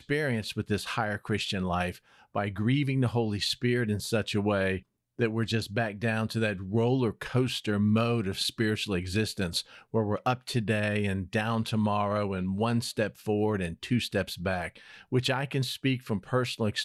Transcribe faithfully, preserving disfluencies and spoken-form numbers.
experienced with this higher Christian life by grieving the Holy Spirit in such a way that we're just back down to that roller coaster mode of spiritual existence where we're up today and down tomorrow and one step forward and two steps back, which I can speak from personal experience